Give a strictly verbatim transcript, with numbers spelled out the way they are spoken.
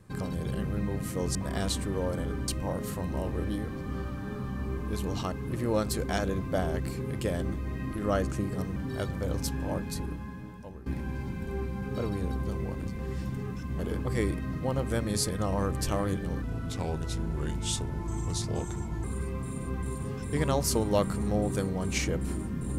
on it and remove those asteroid and its part from overview. This will hide. If you want to add it back again, you right click on add Veils part to overview. But we don't want it. Edit. Okay, one of them is in our targeting targeting range, so let's lock. You can also lock more than one ship.